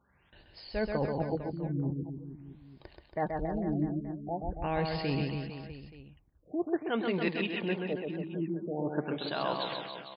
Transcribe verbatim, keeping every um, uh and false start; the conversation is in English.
Circle R C. What is something that each mystic can do for themselves?